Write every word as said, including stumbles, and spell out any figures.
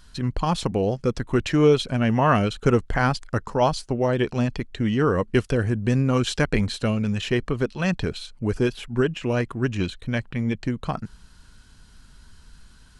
It's impossible that the Quichuas and Aymaras could have passed across the wide Atlantic to Europe if there had been no stepping stone in the shape of Atlantis, with its bridge-like ridges connecting the two continents.